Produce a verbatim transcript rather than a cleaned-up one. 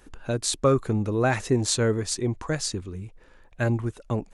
had spoken the Latin service impressively and with unction.